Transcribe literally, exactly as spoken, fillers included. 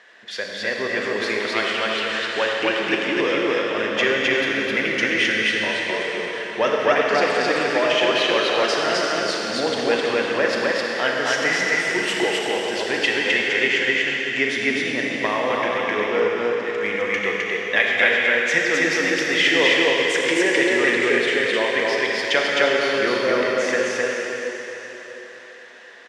Never before seen such while taking the viewer on a journey to the many traditions of India. While the practice of physical postures for asanas is most Western and West West, understanding the full scope of this rich and tradition gives gives me an power to the yoga that we know today. today. Since you're listening to the show, it's clear that you are interested in topics like yoga, self-self,